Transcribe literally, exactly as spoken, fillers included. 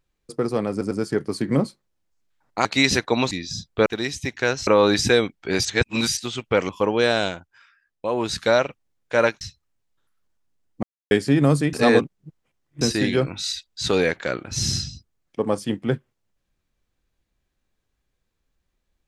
las personas desde ciertos signos. Aquí dice cómo sus características, pero dice, es que un distrito súper, mejor voy a, voy a buscar características Eh, sí, no, sí, estamos sencillo, signos zodiacales. lo más simple.